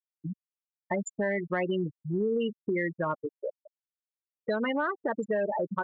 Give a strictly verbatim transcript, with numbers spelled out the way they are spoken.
I started writing really clear job descriptions. So in my last episode, I talked